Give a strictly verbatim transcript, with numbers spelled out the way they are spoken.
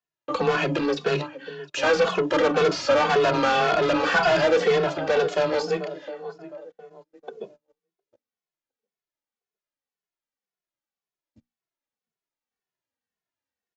رقم واحد بالنسبة لي. مش عايز اخرج بره البلد الصراحة لما لما احقق هدفي هنا في البلد، فاهم قصدي؟